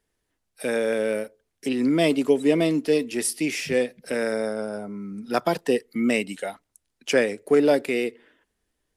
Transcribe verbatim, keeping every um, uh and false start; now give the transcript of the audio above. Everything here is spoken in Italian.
Eh, il medico ovviamente gestisce ehm, la parte medica, cioè quella che